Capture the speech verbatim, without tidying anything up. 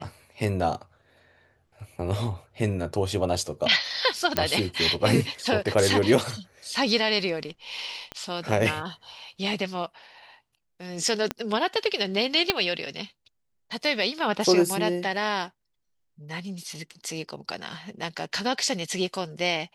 変な、あの、変な投資話とか、そうまあ、だね。宗教とかに持そう、ってかれるさ、よりは、さ詐欺られるより。そうだはい。な。いや、でも、うん、その、もらった時の年齢にもよるよね。例えば今そう私がもらっですね。たら、何につぎつぎ込むかな。なんか科学者につぎ込んで、